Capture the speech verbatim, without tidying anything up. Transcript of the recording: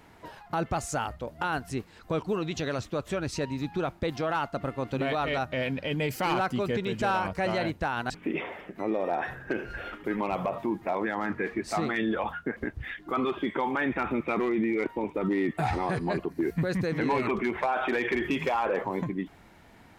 al passato, anzi qualcuno dice che la situazione sia addirittura peggiorata per quanto Beh, riguarda è, è, è nei fatti la continuità cagliaritana. Eh. Sì, allora prima una battuta, ovviamente si sta sì. meglio quando si commenta senza ruoli di responsabilità, no? È molto più, è, è molto più facile criticare, come si dice.